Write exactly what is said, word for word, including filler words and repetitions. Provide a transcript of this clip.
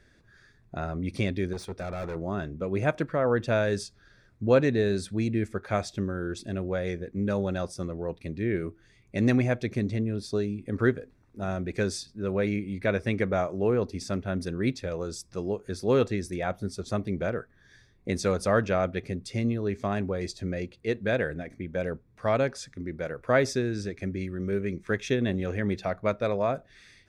Um, you can't do this without either one, but we have to prioritize what it is we do for customers in a way that no one else in the world can do. And then we have to continuously improve it. Um, because the way you, you got to think about loyalty sometimes in retail is the is loyalty is the absence of something better. And so it's our job to continually find ways to make it better. And that can be better products. It can be better prices. It can be removing friction. And you'll hear me talk about that a lot.